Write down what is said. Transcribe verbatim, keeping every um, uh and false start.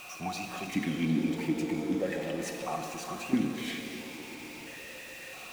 Musikkritikerinnen und Kritiker über Johannes Brahms diskutieren.